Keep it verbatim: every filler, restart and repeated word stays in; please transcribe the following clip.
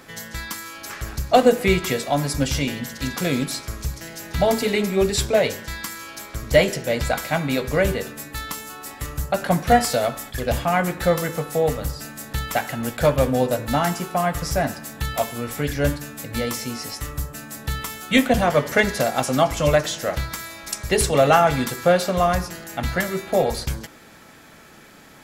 Other features on this machine includes multilingual display, database that can be upgraded, a compressor with a high recovery performance that can recover more than ninety-five percent of the refrigerant in the A C system. You can have a printer as an optional extra. This will allow you to personalize and print reports